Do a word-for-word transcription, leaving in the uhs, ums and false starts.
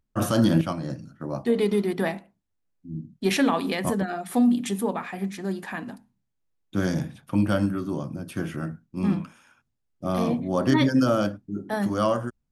二三年上映的是吧？对对对对对，嗯，也是老爷子好，的封笔之作吧，还是值得一看的。对，封山之作，那确实，嗯，嗯，呃，哎，我这那边呢，主主嗯要是。